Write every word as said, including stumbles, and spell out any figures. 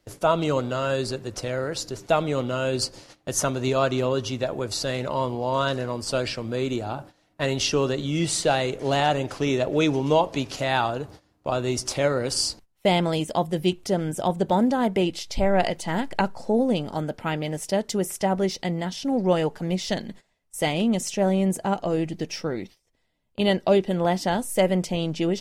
to thumb your nose at the terrorists, to thumb your nose at some of the ideology that we've seen online and on social media, and ensure that you say loud and clear that we will not be cowed by these terrorists. Families of the victims of the Bondi Beach terror attack are calling on the Prime Minister to establish a National Royal Commission, saying Australians are owed the truth. In an open letter, seventeen Jewish